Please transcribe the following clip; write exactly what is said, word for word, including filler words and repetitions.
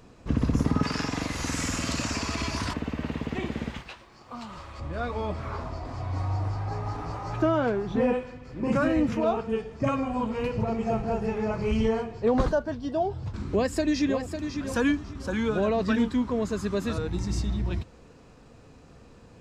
Bien gros. Putain, j'ai quand même une fois. Pour la mise en place de la grille. Et on m'a tapé le guidon. Ouais, salut Julien. Ouais, salut Julien. Salut. Salut. Bon euh, alors dis-nous tout, comment ça s'est passé euh, les essais libres.